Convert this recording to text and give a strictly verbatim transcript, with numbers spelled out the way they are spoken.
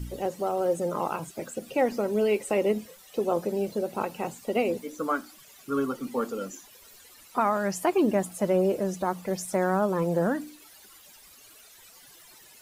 as well as in all aspects of care. So I'm really excited to welcome you to the podcast today. Thanks so much. Really looking forward to this. Our second guest today is Doctor Sarah Langer.